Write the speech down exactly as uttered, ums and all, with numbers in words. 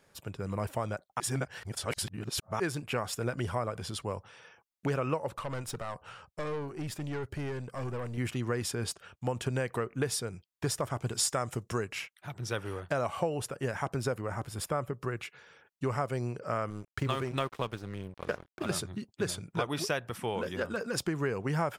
to them, and I find that isn't just, and let me highlight this as well. We had a lot of comments about, oh, Eastern European, oh, they're unusually racist, Montenegro. Listen, this stuff happened at Stamford Bridge. Happens everywhere. At a whole, st- yeah, it happens everywhere. It happens at Stamford Bridge. You're having um, people no, being... No club is immune, by the yeah, way. Listen, you, listen. Like we've said before. Let, you know. let, let's be real. We have